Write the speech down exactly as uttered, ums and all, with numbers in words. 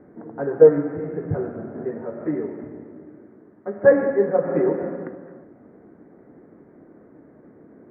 and a very deep intelligence in her field. I say in her field